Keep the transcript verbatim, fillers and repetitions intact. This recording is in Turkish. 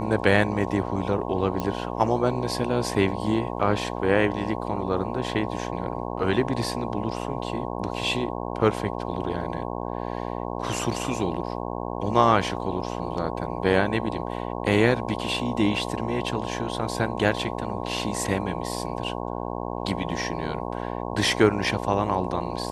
de beğenmediği huylar olabilir. Ama ben mesela sevgi, aşk veya evlilik konularında şey düşünüyorum. Öyle birisini bulursun ki bu kişi perfect olur yani. Kusursuz olur. Ona aşık olursun zaten. Veya ne bileyim, eğer bir kişiyi değiştirmeye çalışıyorsan sen gerçekten o kişiyi sevmemişsindir gibi düşünüyorum. Dış görünüşe falan aldanmışsın.